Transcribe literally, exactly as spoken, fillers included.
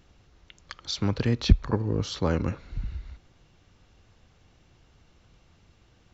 смотреть про слаймы